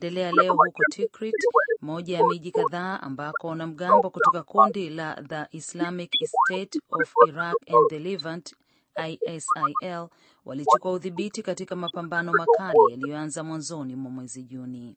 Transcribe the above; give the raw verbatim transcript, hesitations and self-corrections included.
Endelea leo huko Tikrit, moja ya miji kadhaa ambako wanamgambo kutoka kundi la The Islamic State of Iraq and the Levant I S I L walichukua udhibiti katika mapambano makali yaliyoanza mwanzoni mwa mwezi Juni.